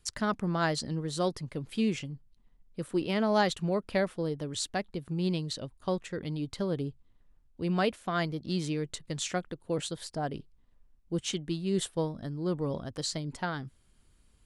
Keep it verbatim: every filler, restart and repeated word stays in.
compromise and result in confusion. If we analyzed more carefully the respective meanings of culture and utility, we might find it easier to construct a course of study, which should be useful and liberal at the same time.